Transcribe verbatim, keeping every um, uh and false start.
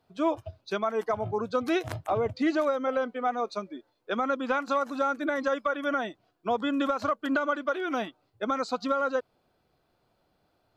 से माने काम करूछंती आ एठी जो एमएलए एमपी माने अछंती एमाने विधानसभा को जानती नहीं जाई परिबे नहीं नवीन निवास रो पिंडा मारी परिबे नहीं एमाने सचिवालय